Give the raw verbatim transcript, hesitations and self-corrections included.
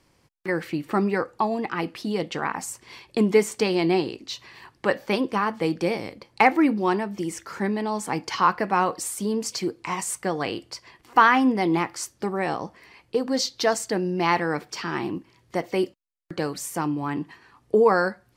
from your own I P address in this day and age. But thank God they did. Every one of these criminals I talk about seems to escalate, find the next thrill. It was just a matter of time that they overdosed someone or